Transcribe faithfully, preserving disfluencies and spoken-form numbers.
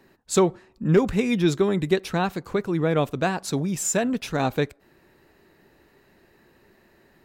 So no page is going to get traffic quickly right off the bat. So we send traffic